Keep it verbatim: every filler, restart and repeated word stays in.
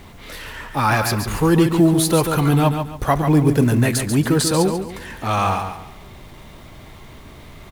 I have some pretty cool stuff coming up, probably within the next week or so. Uh,